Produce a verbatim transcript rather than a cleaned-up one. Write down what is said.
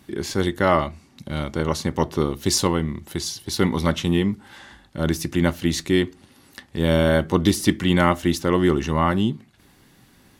se říká, to je vlastně pod FISovým, FIS, FISovým označením, disciplína freesky je poddisciplína freestyleového lyžování.